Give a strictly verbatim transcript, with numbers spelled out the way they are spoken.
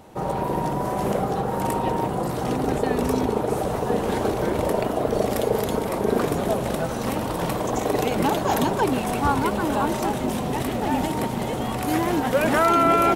中に入っちゃってる。